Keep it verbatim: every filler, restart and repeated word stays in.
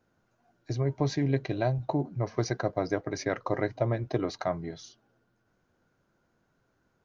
Es muy posible que Iancu no fuese capaz de apreciar correctamente los cambios.